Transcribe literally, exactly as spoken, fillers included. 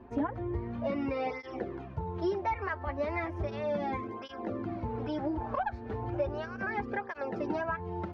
En el kinder me ponían a hacer dibujos. Tenía un maestro que me enseñaba